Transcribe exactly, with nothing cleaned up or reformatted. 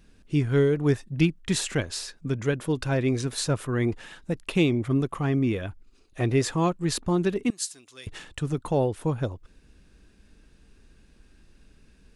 He heard with deep distress the dreadful tidings of suffering that came from the Crimea, and his heart responded instantly to the call for help.